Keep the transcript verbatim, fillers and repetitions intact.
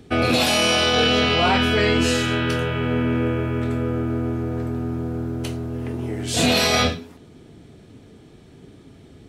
Blackface. And here's